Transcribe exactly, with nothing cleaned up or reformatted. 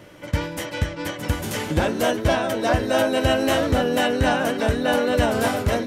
La la la la la la la la la la la la la la.